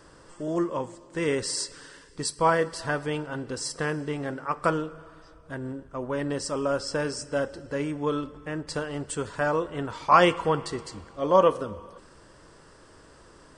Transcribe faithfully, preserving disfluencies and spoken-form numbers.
All of this, despite having understanding and aql and awareness, Allah says that they will enter into hell in high quantity, a lot of them.